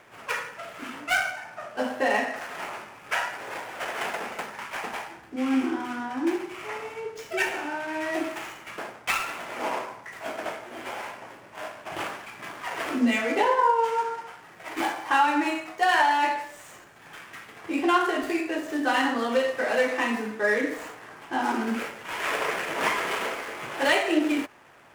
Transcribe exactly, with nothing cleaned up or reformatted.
effect one eye, two eyes, and there we go. That's how I make ducks. You can also tweak this design a little bit for other kinds of birds, um, but I think you